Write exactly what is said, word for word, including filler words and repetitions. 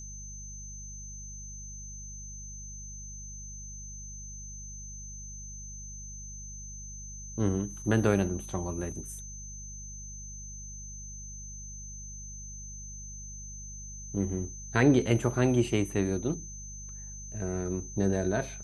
Hı hı. Ben de oynadım Stronghold Legends. Hı hı. Hangi en çok hangi şeyi seviyordun? Ee, ne derler?